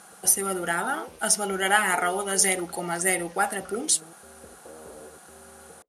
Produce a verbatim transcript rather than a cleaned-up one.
La seva durada es valorarà a raó de zero coma zero quatre punts.